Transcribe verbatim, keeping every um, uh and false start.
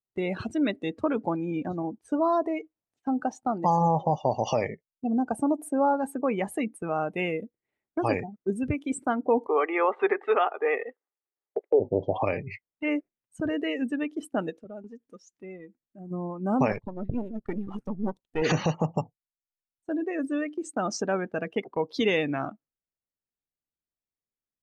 で、初めてトルコに、あの、ツアーで参加したんですよ。ああ、ははは、はい。でもなんかそのツアーがすごい安いツアーで、なぜかはい。ウズベキスタン航空を利用するツアーで、ほうほうほう、はい。で、それでウズベキスタンでトランジットして、あの、なんはい。だこの変な国はと思って、それでウズベキスタンを調べたら結構綺麗な